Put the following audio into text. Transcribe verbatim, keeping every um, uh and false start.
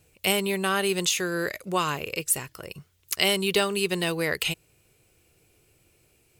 and you're not even sure why exactly, and you don't even know where it came